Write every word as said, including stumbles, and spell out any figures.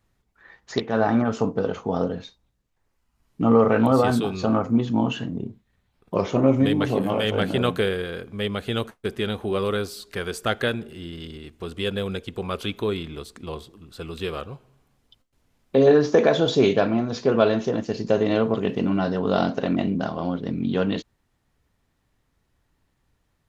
Es que cada año son peores jugadores. No los Sí, es renuevan, son un... los mismos. Y- o son los Me mismos o imagi- no me los imagino renuevan. que, me imagino que tienen jugadores que destacan y pues viene un equipo más rico y los, los, se los lleva, ¿no? En este caso sí, también es que el Valencia necesita dinero porque tiene una deuda tremenda, vamos, de millones.